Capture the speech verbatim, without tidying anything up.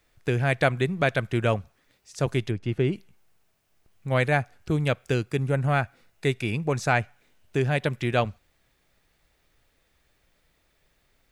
từ hai trăm đến ba trăm triệu đồng sau khi trừ chi phí. Ngoài ra, thu nhập từ kinh doanh hoa, cây kiểng bonsai từ hai trăm triệu đồng.